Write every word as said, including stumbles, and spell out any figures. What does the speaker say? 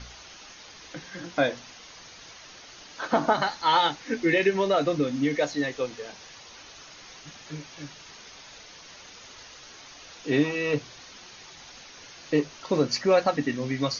はい。ああ、売れるものはどんどん入荷しないと、みたいな。えええ、今度ちくわ食べて伸びました。